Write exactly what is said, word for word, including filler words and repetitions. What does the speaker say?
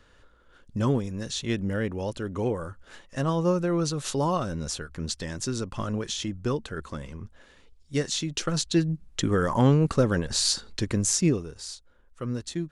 knowing that she had married Walter Gore, and although there was a flaw in the circumstances upon which she built her claim, yet she trusted to her own cleverness to conceal this from the two